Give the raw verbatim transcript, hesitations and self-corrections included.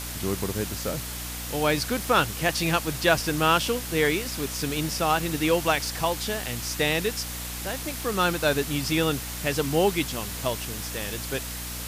enjoyed what I've had to say. Always good fun catching up with Justin Marshall. There he is with some insight into the All Blacks culture and standards. Don't think for a moment, though, that New Zealand has a mortgage on culture and standards, but